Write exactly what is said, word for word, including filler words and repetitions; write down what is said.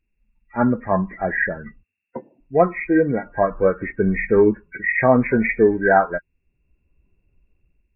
and the prompt as shown. Once the unwrap pipework has been installed, it's time to install the outlet.